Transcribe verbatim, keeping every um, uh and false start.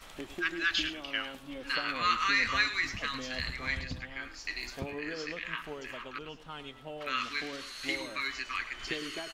There should be a female around here somewhere. No, I, I always count it anyway, just because it is what, what we're really looking for is like a little tiny hole in the forest floor. So you've got